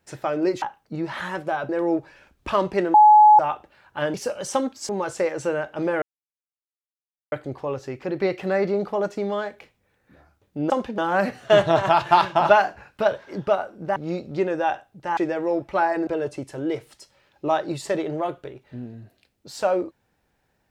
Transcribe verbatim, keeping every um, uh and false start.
the phone. Literally, you have that, and they're all pumping and up. And some some might say it as an American quality. Could it be a Canadian quality, Mike? No. Some people know. but but but that you you know that that they're all playing ability to lift, like you said it in rugby. Mm. So